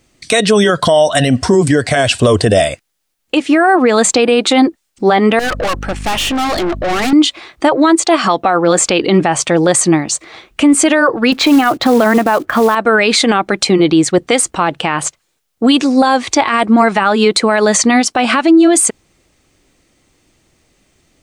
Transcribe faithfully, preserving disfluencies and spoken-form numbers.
Schedule your call and improve your cash flow today. If you're a real estate agent, lender, or professional in Orange that wants to help our real estate investor listeners, consider reaching out to learn about collaboration opportunities with this podcast. We'd love to add more value to our listeners by having you assist.